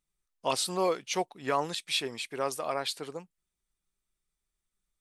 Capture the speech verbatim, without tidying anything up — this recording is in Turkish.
Aslında o çok yanlış bir şeymiş. Biraz da araştırdım.